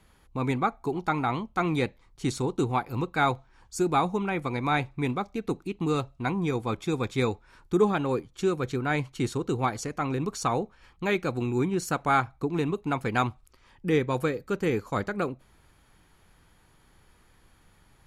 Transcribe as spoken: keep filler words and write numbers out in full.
Mà miền Bắc cũng tăng nắng, tăng nhiệt, chỉ số tử hoại ở mức cao. Dự báo hôm nay và ngày mai, miền Bắc tiếp tục ít mưa, nắng nhiều vào trưa và chiều. Thủ đô Hà Nội, trưa và chiều nay, chỉ số tử hoại sẽ tăng lên mức sáu, ngay cả vùng núi như Sapa cũng lên mức năm phẩy năm. Để bảo vệ cơ thể khỏi tác động